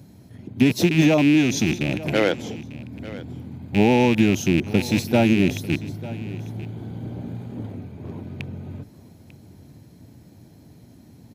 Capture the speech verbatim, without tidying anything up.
Geçince anlıyorsun zaten. Evet. Evet. Oo diyorsun, kasisten geçti.